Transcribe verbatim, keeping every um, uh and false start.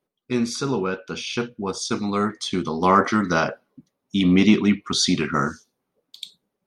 In silhouette, the ship was similar to the larger that immediately preceded her.